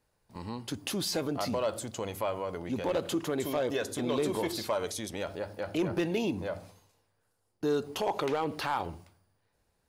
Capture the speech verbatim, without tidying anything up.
mm-hmm. to two seventy. I bought at two twenty-five over the weekend. You bought at two twenty-five. Two, yes, two, in no, Lagos. two fifty-five. Excuse me. Yeah, yeah, yeah. In yeah. Benin, yeah. the talk around town